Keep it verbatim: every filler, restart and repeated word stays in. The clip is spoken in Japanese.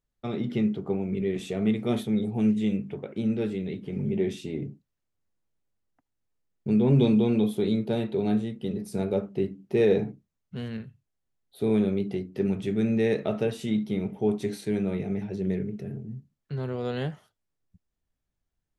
あの意見とかも見れるし、アメリカの人も日本人とかインド人の意見も見れるし、どんどんどんどんそうインターネット同じ意見でつながっていって、うん。そういうのを見ていって、もう自分で新しい意見を構築するのをやめ始めるみたいなね。なるほどね。